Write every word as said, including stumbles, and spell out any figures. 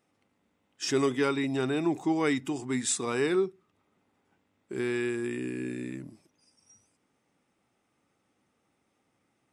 שנוגע לענייננו, כור ההיתוך בישראל.